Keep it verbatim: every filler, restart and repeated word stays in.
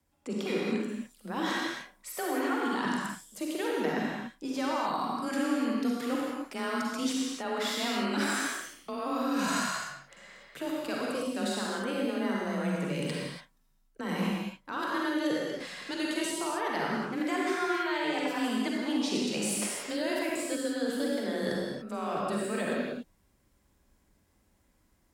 Det är kul. Va? Storhandla. Tycker du om det? Ja, gå runt och plocka och titta och känna. Oh. Plocka och titta och känna, det är nog det enda jag inte vill. Nej. Ja, men du, men du kan ju spara den. Nej, men den hamnar i alla fall inte på min shitlist. Men jag är faktiskt lite nyfiken i vad du får upp.